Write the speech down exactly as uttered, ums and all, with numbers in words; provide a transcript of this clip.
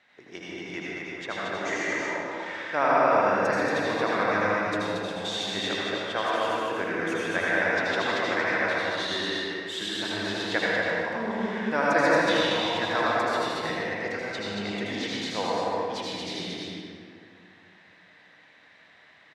也也相过去。那呃，在这个情况下，我们要从从实际的角度，像说这个流水来看，从消费者来看，其实是实质上是降价的。那在这种情况下，当然这几年，在这今年就疫情之后，疫情期间。